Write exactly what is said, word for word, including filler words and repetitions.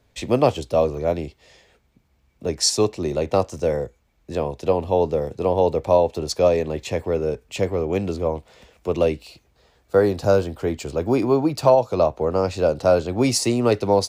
but not just dogs, like any, like subtly, like not that they're, you know, they don't hold their they don't hold their paw up to the sky and like check where the check where the wind is going, but like very intelligent creatures. Like we we, we talk a lot, but we're not actually that intelligent. Like we seem like the most